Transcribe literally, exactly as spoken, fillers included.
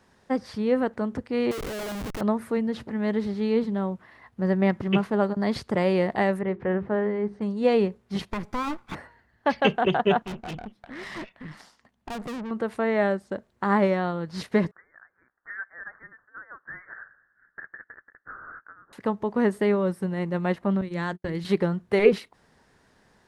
Ativa, tanto que eu lembro que eu não fui nos primeiros dias, não. Mas a minha prima foi logo na estreia. Aí eu virei pra ela e falei assim, e aí, despertou? A pergunta foi essa. Ai, ela, despertou. Fica um pouco receoso, né? Ainda mais quando o hiato é gigantesco.